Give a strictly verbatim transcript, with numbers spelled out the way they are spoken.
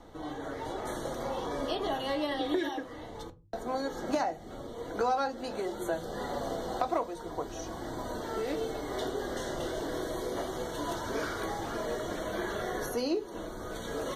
Я. Голова двигается. Попробуй, если хочешь. See?